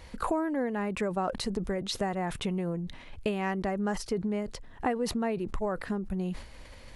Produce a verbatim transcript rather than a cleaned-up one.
The coroner and I drove out to the bridge that afternoon, and I must admit I was mighty poor company.